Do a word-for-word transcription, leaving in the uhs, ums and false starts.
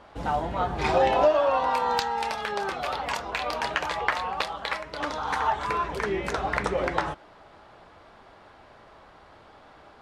Đầu không ơn ngồi.